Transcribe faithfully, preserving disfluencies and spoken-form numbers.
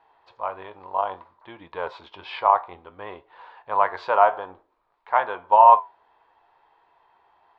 by the in-line duty deaths is just shocking to me. And like I said, I've been kind of involved